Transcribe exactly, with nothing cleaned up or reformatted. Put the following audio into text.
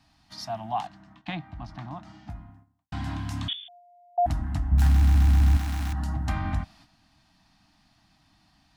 said a lot. Okay, let's take a look.